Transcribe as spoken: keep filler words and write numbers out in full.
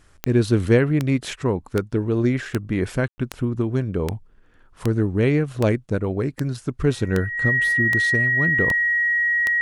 It is a very neat stroke that the release should be effected through the window, for the ray of light that awakens the prisoner comes through the same window.